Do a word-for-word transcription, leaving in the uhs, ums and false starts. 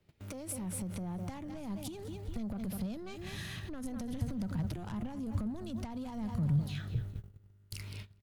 Tes ás sete da tarde aquí en Cuac F M no ciento tres punto catro, a Radio Comunitaria da Coruña.